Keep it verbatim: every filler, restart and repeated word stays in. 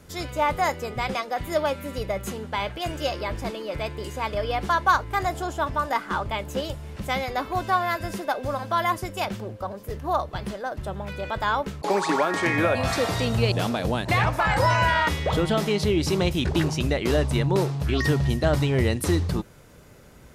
是假的，简单两个字为自己的清白辩解。杨丞琳也在底下留言抱抱，看得出双方的好感情。三人的互动让这次的乌龙爆料事件不攻自破。完全乐周梦洁报道。恭喜完全娱乐 YouTube 订阅两百万，两百万！首创电视与新媒体并行的娱乐节目 ，YouTube 频道订阅人次突。